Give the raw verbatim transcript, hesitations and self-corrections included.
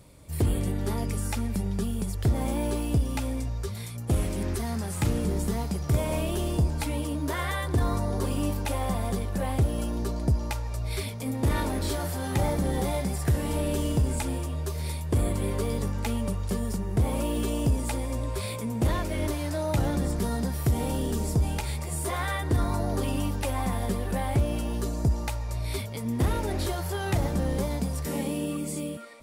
Feeling like a symphony is playing. Every time I see you, it's like a daydream. I know we've got it right, and I want you forever, and it's crazy. Every little thing you do is amazing, and nothing in the world is gonna faze me, 'cause I know we've got it right, and I want you forever, and it's crazy.